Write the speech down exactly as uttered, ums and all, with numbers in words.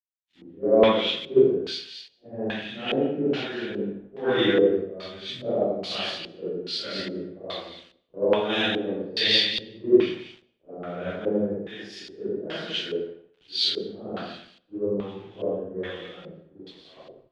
Well, physics. And nineteen forty of two thousand seven, we're all landing on the same group. That when it's the temperature, it's certain time, we will not plug the other.